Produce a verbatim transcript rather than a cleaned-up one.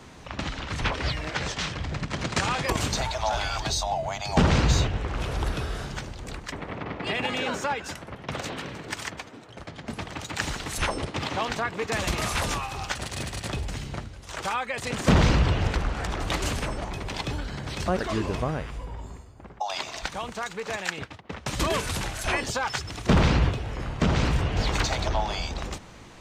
Taking the lead. Missile awaiting orders. Enemy in sight. Contact with enemy. Targets in sight. Fight your device. Contact with enemy. Move! Heads up! Taking the lead.